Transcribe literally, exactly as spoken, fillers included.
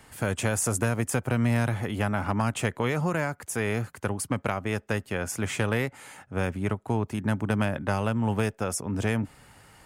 V ČSSD vicepremiér Jan Hamáček. O jeho reakci, kterou jsme právě teď slyšeli, ve výroku týdne budeme dále mluvit s Ondřejem